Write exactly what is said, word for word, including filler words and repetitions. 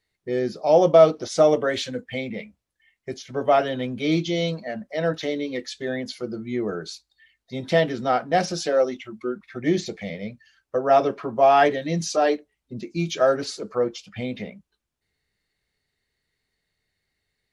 is all about the celebration of painting. It's to provide an engaging and entertaining experience for the viewers. The intent is not necessarily to pr- produce a painting, but rather provide an insight into each artist's approach to painting.